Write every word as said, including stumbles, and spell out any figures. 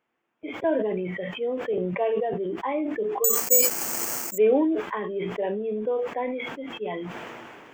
Esta organización se encarga del alto coste de un adiestramiento tan especial.